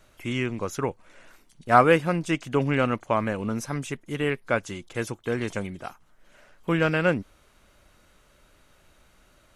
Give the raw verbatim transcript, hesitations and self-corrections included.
뒤이은 것으로 야외 현지 기동훈련을 포함해 오는 삼십일 일까지 계속될 예정입니다. 훈련에는